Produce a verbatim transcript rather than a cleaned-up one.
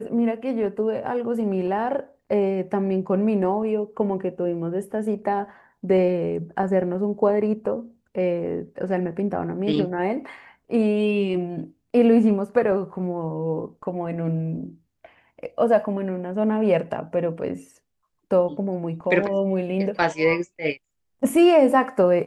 mira que yo tuve algo similar eh, también con mi novio, como que tuvimos esta cita de hacernos un cuadrito, eh, o sea, él me pintaba una a mí, yo Sí. una a él, y, y lo hicimos, pero como, como en un, eh, o sea, como en una zona abierta, pero pues todo como muy Pero pues, cómodo, muy lindo. espacio de ustedes. Sí, exacto, e-